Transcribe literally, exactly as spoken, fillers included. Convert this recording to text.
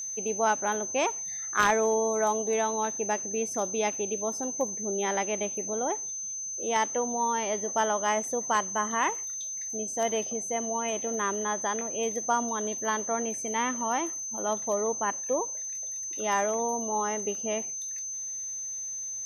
দিব আপোনালোকে আৰু ৰং বিৰঙৰ কিবা কিবি ছবি আঁকি দিবচোন খুব ধুনীয়া লাগে দেখিবলৈ ইয়াতো মই এজোপা লগাইছো পাতবাহাৰ নিশ্চয় দেখিছে মই এটো নাম নাজানো এইজোপা মনি প্লান্টৰ নিচিনাই হয় অলপ সৰু পাতটো ইয়াৰো মই বিশেষ